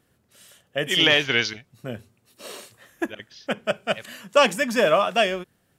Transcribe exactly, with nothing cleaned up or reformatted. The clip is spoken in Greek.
Τι λες ρε εσύ. Ναι. Εντάξει, δεν ξέρω.